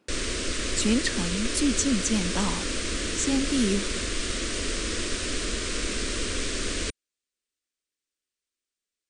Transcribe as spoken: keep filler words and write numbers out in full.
群臣俱进见道，先帝